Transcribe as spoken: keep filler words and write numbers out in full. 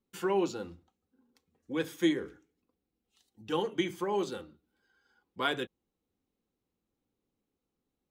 frozen with fear. Don't be frozen by the